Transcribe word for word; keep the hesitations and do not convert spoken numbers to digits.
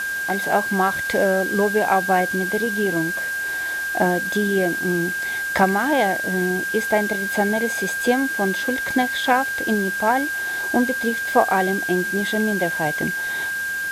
als auch macht äh, Lobbyarbeit mit der Regierung. Äh, die äh, Kamaya äh, ist ein traditionelles System von Schuldknechtschaft in Nepal und betrifft vor allem ethnische Minderheiten.